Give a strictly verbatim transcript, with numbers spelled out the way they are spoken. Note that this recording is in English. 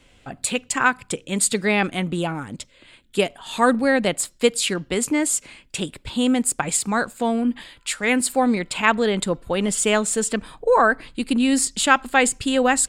uh, TikTok to Instagram and beyond. Get hardware that fits your business, take payments by smartphone, transform your tablet into a point-of-sale system, or you can use Shopify's P O S